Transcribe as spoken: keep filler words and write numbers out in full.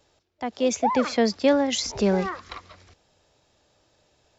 так если ты все сделаешь сделай